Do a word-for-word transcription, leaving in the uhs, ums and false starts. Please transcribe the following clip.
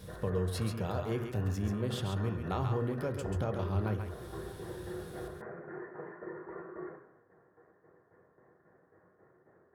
پڑوسی کا ایک تنظیم میں شامل نہ ہونے کا جھوٹا بہانہ ہی